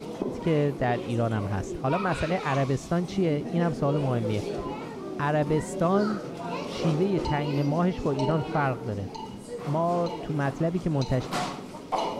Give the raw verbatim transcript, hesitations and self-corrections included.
که در ایران هم هست. حالا مسئله عربستان چیه؟ این هم سوال مهمیه. عربستان شیوه تعیین ماهش با ایران فرق داره. ما تو مطلبی که منتشر